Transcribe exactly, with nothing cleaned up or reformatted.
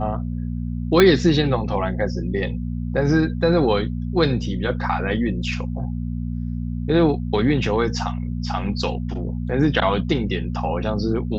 我也是先从投篮开始练，但是但是我问题比较卡在运球，因为我运球会长长走步，但是假如定点投，像是